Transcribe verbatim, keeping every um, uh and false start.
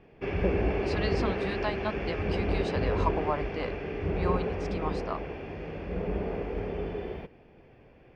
それでその渋滞になって救急車で運ばれて病院に着きました。